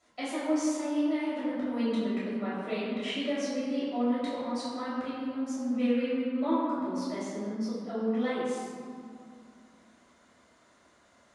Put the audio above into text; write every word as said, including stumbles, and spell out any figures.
As I was saying, I had an appointment with my friend. She does me the honor to ask my opinion on some very remarkable specimens of old lace.